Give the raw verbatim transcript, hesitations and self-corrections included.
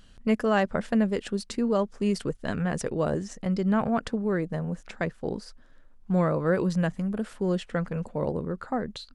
Nikolai Parfenovitch was too well pleased with them as it was, and did not want to worry them with trifles. Moreover, it was nothing but a foolish drunken quarrel over cards.